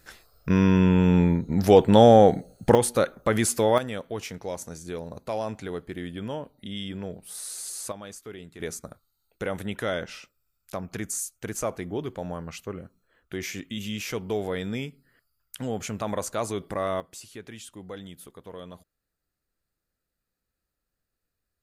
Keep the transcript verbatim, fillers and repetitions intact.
Вот, но просто повествование очень классно сделано, талантливо переведено, и, ну, сама история интересная. Прям вникаешь. Там тридцатые годы, по-моему, что ли? То есть еще до войны. Ну, в общем, там рассказывают про психиатрическую больницу, которая находится